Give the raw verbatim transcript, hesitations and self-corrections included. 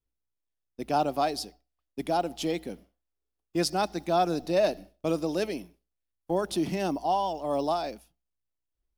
the God of Isaac, the God of Jacob. He is not the God of the dead, but of the living, for to him all are alive.